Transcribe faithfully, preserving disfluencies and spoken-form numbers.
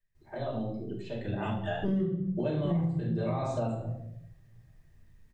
الحياة موجودة بشكل عام يعني. إمم، وين ما إمم. رُحت في الدراسة